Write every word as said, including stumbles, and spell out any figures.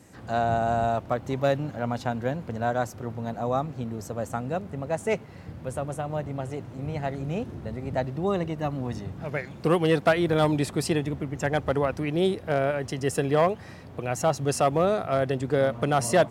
Uh, Parthiban Ramachandran, Penyelaras Perhubungan Awam Hindu Savai Sanggam. Terima kasih bersama-sama di masjid ini hari ini, dan juga kita ada dua lagi tamu je. Baik, turut menyertai dalam diskusi dan juga perbincangan pada waktu ini uh, Encik Jason Leong, pengasas bersama uh, dan juga penasihat